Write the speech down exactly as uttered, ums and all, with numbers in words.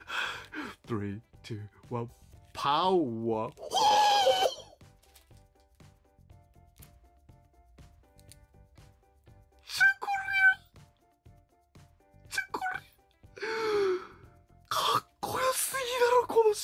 Three, two, one, power.